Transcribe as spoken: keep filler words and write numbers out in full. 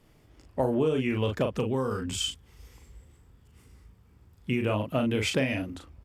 Or will you look up the words you don't understand?